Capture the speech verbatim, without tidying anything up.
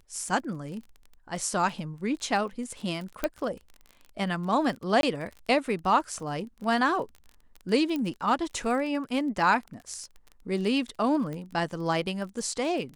Suddenly, I saw him reach out his hand quickly, and a moment later every box light went out, leaving the auditorium in darkness, relieved only by the lighting of the stage.